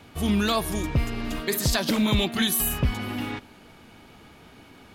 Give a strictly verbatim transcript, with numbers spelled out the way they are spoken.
Vous me love vous, et c'est chaque jour moi mon plus.